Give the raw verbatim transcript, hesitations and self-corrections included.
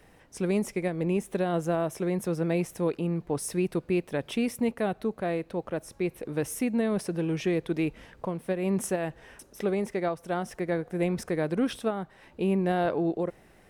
slovenskega ministra za Slovence v zamejstvu in po svetu Petra Česnika. Tukaj tokrat spet v Sydneyju se udeležuje tudi konference Slovenskega avstralskega akademskega društva in v